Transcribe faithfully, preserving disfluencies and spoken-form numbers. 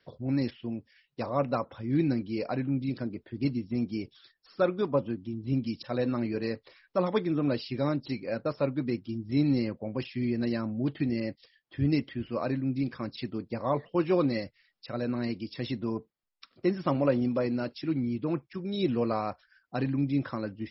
공내송 야가르다 파유는기 아리룽진칸기 표게디진기 서그바주 긴진기 차례낭 요래 달하바긴 좀나 시간직 다 서그베 긴진네 공부슈이나 양 무투네 튜네 튜수 아리룽진칸치도 야갈 호조네 차례낭에기 차시도 댄스 상몰라 인바이나 치루 이동 중이 로라 아리룽진칸라